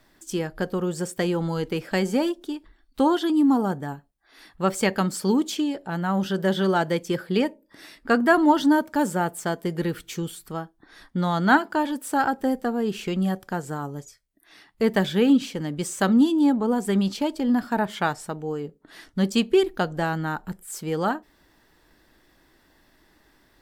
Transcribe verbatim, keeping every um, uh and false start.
которую застаем у этой хозяйки, тоже не молода. Во всяком случае, она уже дожила до тех лет, когда можно отказаться от игры в чувства. Но она, кажется, от этого еще не отказалась. Эта женщина, без сомнения, была замечательно хороша собою. Но теперь, когда она отцвела,